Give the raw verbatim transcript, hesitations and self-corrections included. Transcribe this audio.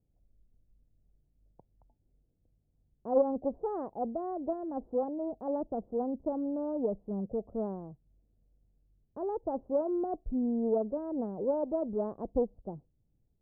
Ayɔnkofa a ɛda Ghanafoɔ ne Alatafoɔ ntam no yɛ sononko koraa. Alatafoɔ mma pii wɔ Ghana wɔrebɔ bra apɛ sika.